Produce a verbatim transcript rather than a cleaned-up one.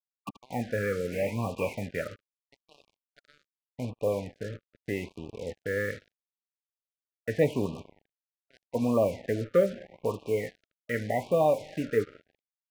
antes de volvernos aquí a Santiago. Entonces, sí, sí, ese, ese es uno. ¿Cómo lo ves? ¿Te gustó? Porque en base a si te